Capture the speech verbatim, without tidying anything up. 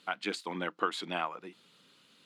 not just on their personality.